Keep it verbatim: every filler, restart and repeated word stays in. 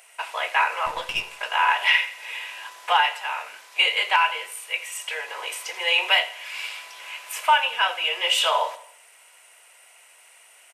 stuff like that. I'm not looking for that. But um, it, it, that is externally stimulating. But it's funny how the initial